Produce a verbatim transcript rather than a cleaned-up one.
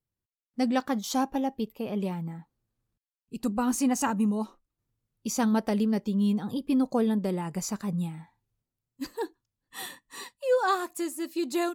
Naglakad siya palapit kay Eliana. Ito ba ang sinasabi mo? Isang matalim na tingin ang ipinukol ng dalaga sa kanya. You act as if you don't